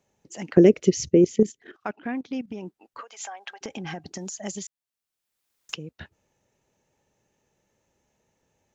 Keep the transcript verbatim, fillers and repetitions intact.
and collective spaces are currently being co-designed with the inhabitants as a escape.